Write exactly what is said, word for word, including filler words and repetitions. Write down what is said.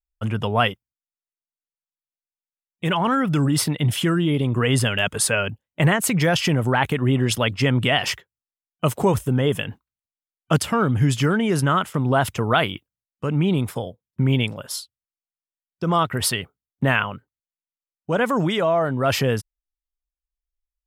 under the light. In honor of the recent infuriating Gray Zone episode, and at suggestion of Racket readers like Jim Geschke, of Quoth the Maven, a term whose journey is not from left to right, but meaningful to meaningless. Democracy, noun. Whatever we are and Russia is